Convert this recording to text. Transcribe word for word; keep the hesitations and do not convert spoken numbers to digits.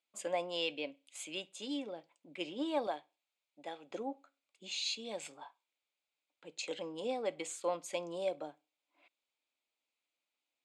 Солнце на небе светило, грело, да вдруг исчезло. Почернело без солнца небо.